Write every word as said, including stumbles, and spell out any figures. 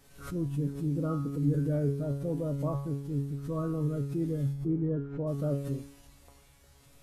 В случаях мигранты подвергаются особой опасности сексуального насилия или эксплуатации.